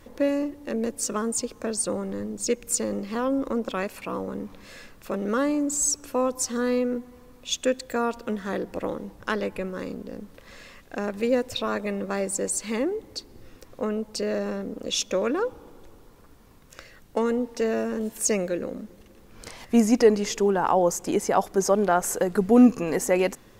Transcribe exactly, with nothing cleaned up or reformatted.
Mit zwanzig Personen, siebzehn Herren und drei Frauen, von Mainz, Pforzheim, Stuttgart und Heilbronn, alle Gemeinden. Wir tragen weißes Hemd und äh, Stola und äh, ein Zingulum. Wie sieht denn die Stola aus? Die ist ja auch besonders äh, gebunden, ist ja jetzt